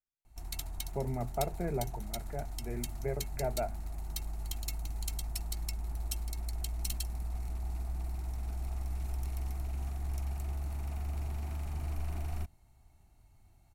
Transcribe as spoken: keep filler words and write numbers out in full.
Forma parte de la comarca del Bergadá.